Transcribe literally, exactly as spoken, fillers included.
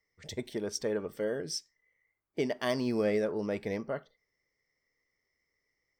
ridiculous state of affairs in any way that will make an impact.